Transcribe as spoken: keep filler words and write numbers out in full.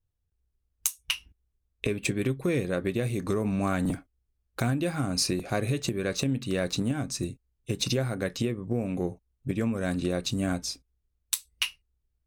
Ebicu birikwera biri ahaiguru omu mwanya, kandi ahansi hariho ekibira ky'emiti ya kinyaatsi ekiri hagati y'ebibungo biri omu rangi ya kinyaatsi.